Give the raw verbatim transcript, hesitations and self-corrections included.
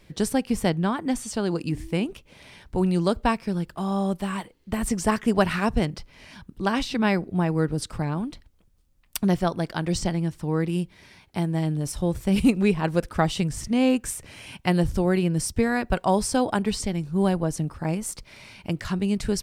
Just like you said, not necessarily what you think, but when you look back, you're like, oh, that that's exactly what happened. Last year, my my word was crowned. And I felt like understanding authority. And then this whole thing we had with crushing snakes and authority in the spirit, but also understanding who I was in Christ and coming into his